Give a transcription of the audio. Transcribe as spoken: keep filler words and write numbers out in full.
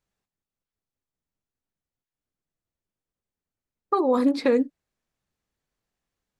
完全